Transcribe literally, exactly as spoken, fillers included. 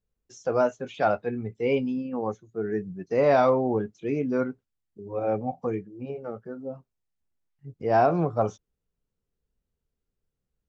لسه بقى سيرش على فيلم تاني واشوف الريت بتاعه والتريلر ومخرج مين وكده. يا عم خلص.